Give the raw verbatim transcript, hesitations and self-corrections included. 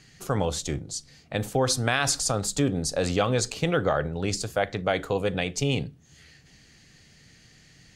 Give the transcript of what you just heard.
for most students and force masks on students as young as kindergarten least affected by COVID nineteen.